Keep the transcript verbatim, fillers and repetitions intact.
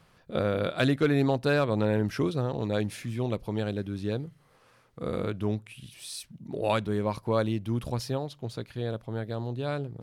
Euh, à l'école élémentaire, ben, on a la même chose. Hein. On a une fusion de la première et de la deuxième. Euh, donc, bon, il doit y avoir quoi, allez, deux ou trois séances consacrées à la Première Guerre mondiale.